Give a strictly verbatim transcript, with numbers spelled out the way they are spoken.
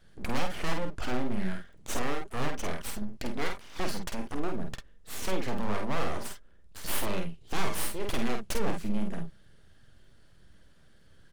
Graph-headed pioneer John R. Jackson did not hesitate a moment, single though I was, to say, yes, you can have two if you need them.